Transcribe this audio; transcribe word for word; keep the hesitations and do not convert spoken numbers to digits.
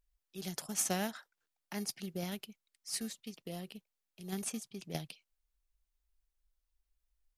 Il a trois sœurs, Anne Spielberg, Sue Spielberg et Nancy Spielberg.